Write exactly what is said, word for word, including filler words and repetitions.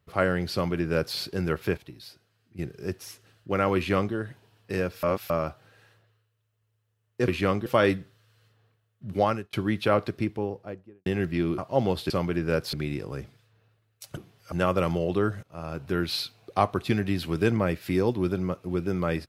hiring somebody that's in their fifties. You know, it's when I was younger, if, uh, if I was younger, if I wanted to reach out to people, I'd get an interview almost to somebody that's immediately. Now that I'm older, uh, there's opportunities within my field, within my, within my